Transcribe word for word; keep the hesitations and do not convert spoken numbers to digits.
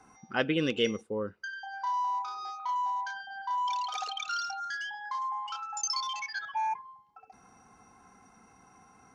I began the game before.